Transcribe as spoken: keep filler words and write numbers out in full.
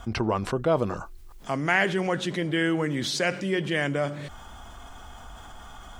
to run for governor. Imagine what you can do when you set the agenda.